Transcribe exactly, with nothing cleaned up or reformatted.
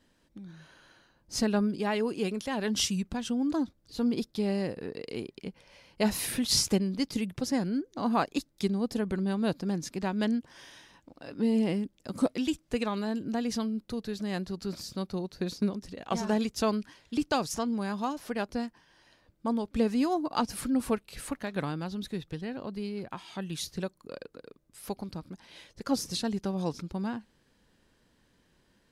Mm. Selv om jeg jo egentlig er en sky person da, som ikke... Jeg er fullstendig trygg på scenen, og har ikke noe trøbbel med å møte mennesker der, men litt grann, det er liksom to tusen og en, to tusen og to, to tusen og tre, altså ja. Det er litt sånn, litt avstand må jeg ha, fordi at det, man opplever jo at for når folk, folk er glad i meg som skuespiller, og de har lyst til å få kontakt med, det kaster seg litt over halsen på meg.